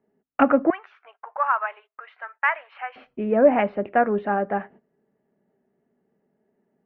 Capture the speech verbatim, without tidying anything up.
Aga kunstniku kohavalikust on päris hästi ja üheselt aru saada.